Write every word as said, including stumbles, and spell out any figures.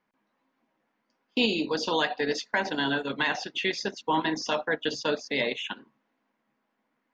He was elected as president of the Massachusetts Woman Suffrage Association.